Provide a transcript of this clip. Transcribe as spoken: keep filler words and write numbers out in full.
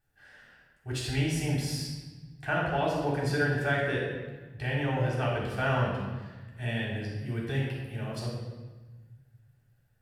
which to me seems kind of plausible considering the fact that Daniel has not been found. And you would think, you know, if some,